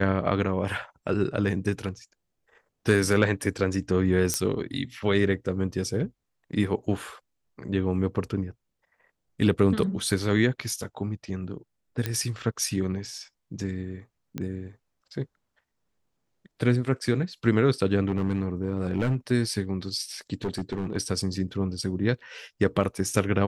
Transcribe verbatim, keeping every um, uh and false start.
a, a grabar al, al agente de tránsito. Entonces el agente de tránsito vio eso y fue directamente a hacer y dijo, uff, llegó mi oportunidad. Y le preguntó, Mm. ¿usted sabía que está cometiendo tres infracciones de, de, sí, tres infracciones? Primero, está llevando una menor de edad adelante. Segundo, se quitó el cinturón, está sin cinturón de seguridad. Y aparte de estar grabando